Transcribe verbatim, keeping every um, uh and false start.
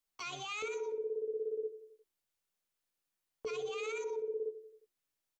Sayang. Sayang.